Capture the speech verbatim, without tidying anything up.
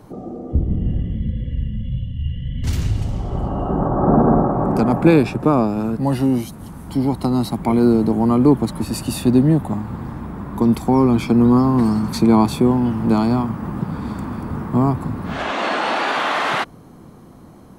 T'en appelais, je sais pas. Euh, moi, j'ai toujours tendance à parler de, de Ronaldo parce que c'est ce qui se fait de mieux, quoi. Contrôle, enchaînement, accélération, derrière. Voilà, quoi.